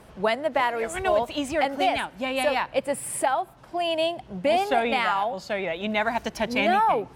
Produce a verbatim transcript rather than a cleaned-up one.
when the battery's full. No, it's easier to clean this. out. Yeah, yeah, so yeah. It's a self-cleaning bin now. We'll show you that. We'll show you that. You never have to touch anything. No.